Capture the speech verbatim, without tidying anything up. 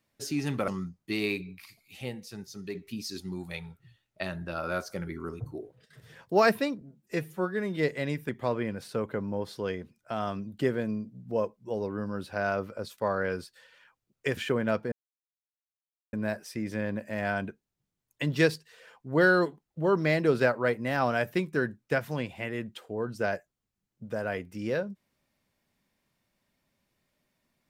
season, but some big hints and some big pieces moving, and uh, that's going to be really cool. Well, I think if we're going to get anything, probably in Ahsoka mostly, um, given what all the rumors have as far as if showing up in, in that season and and just where where Mando's at right now, and I think they're definitely headed towards that that idea.